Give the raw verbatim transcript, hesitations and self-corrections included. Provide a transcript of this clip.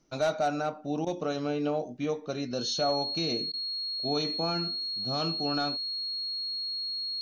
ભાગાકારના પૂર્વ પ્રમેયનો ઉપયોગ કરી દર્શાવો કે કોઈ પણ ધન પૂર્ણાંક